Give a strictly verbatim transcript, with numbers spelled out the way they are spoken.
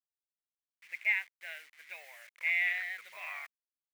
The cast does the door and the bar.